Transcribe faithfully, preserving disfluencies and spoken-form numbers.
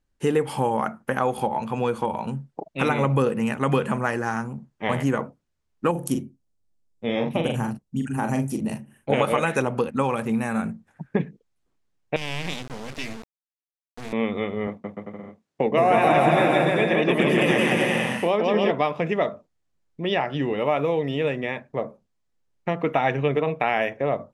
เทเลพอร์ตไปเอาของขโมยของพลังระเบิอืมดอย่างเงี้ยระเบิดทำลายล้างบางทีแบอ่าบโรคจิตอืมีปัญหามมีปัญหาทางจิตเนี่ยผเออเออมว่าเขาน่าจะระเบิดโลกเราทิ้งแน่นอนอืมผมว่าจริงอืมอืมอืมผมก็ว่าน่าน่าน่าจะไม่ใช่เป็นอย่างนั้นนะเพราะว่ามันจะมีแบบบางคนที่แบบไม่อยากอยู่แล้วว่าโลกนี้อะไรเงี้ยแบบถ้ากูตายทุกคนก็ต้องตายก็แบบ